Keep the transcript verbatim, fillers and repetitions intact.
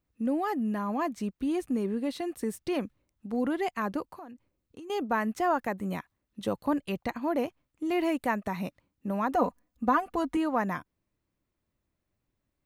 ᱱᱚᱶᱟ ᱱᱟᱶᱟ ᱡᱤ P S navigation system ᱵᱩᱨᱩ ᱨᱮ ᱟᱫᱚᱜ ᱠᱷᱚᱱ ᱤᱧᱮ ᱵᱟᱧᱪᱟᱣ ᱟᱠᱟᱫᱤᱧᱟᱹ ᱡᱚᱠᱷᱚᱱ ᱮᱴᱟᱜ ᱦᱚᱲᱮ ᱞᱟᱹᱲᱦᱟᱹᱭ ᱠᱟᱱ ᱛᱟᱦᱮᱸᱫ ᱾ ᱱᱚᱶᱟ ᱫᱚ ᱵᱟᱝ ᱯᱟᱹᱛᱭᱟᱹᱣ ᱟᱱᱟᱜ !